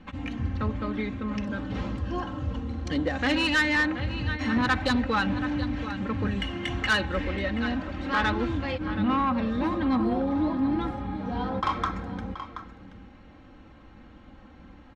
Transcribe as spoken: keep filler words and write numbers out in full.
Tahu-tahu di itu mengharap. Tidak. Lagi kayan. Mengharap yang kuan. Brokoli. Ay, brokoli ano yan? Asparagus. Ah, hala, nangahulo na.